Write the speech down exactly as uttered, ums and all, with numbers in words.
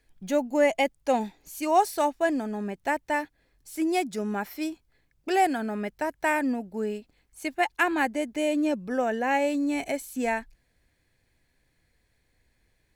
Dzogoe etɔ̃ siwo sɔ ƒe nɔnɔmetata si nye dzomafi kple nɔnɔmetata nogoe si ƒe amadede nye blɔ lae nye esia.